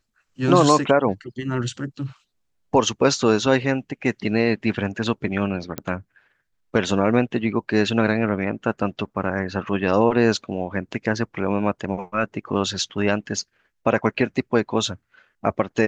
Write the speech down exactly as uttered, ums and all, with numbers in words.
Yo no No, sé no, usted claro, qué opina al respecto. por supuesto, de eso hay gente que tiene diferentes opiniones, ¿verdad? Personalmente yo digo que es una gran herramienta tanto para desarrolladores como gente que hace problemas matemáticos, estudiantes, para cualquier tipo de cosa. Aparte